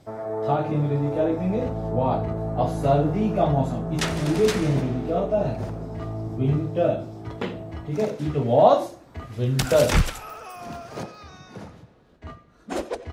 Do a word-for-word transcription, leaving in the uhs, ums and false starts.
था की अंग्रेजी क्या लिख देंगे? वाट। अब सर्दी का मौसम, इस पूरे की अंग्रेजी क्या होता है? विंटर। ठीक है, इट वॉज विंटर।